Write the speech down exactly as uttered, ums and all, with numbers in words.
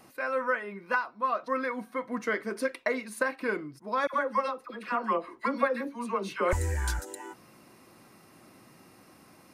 celebrating that much for a little football trick that took eight seconds. Why have I run up to the camera with my nipples on show?